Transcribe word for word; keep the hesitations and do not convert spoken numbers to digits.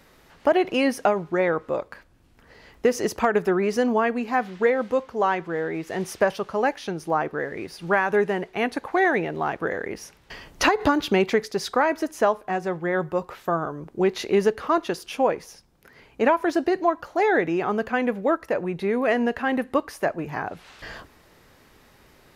But it is a rare book. This is part of the reason why we have rare book libraries and special collections libraries, rather than antiquarian libraries. Type Punch Matrix describes itself as a rare book firm, which is a conscious choice. It offers a bit more clarity on the kind of work that we do and the kind of books that we have.